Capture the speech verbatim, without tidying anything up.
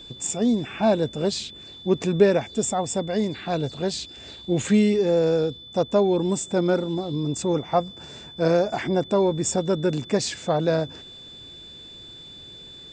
تسعين حالة غش، والبارح تسعة وسبعين حالة غش، وفي تطور مستمر من سوء الحظ. احنا توا بصدد الكشف على